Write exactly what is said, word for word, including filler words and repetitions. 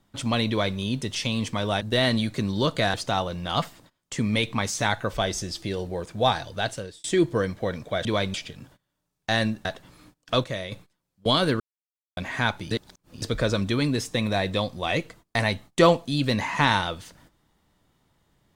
much money do I need to change my life? Then you can look at lifestyle enough to make my sacrifices feel worthwhile. That's a super important question. Do I question? And that, okay, one of the reasons I'm unhappy is because I'm doing this thing that I don't like, and I don't even have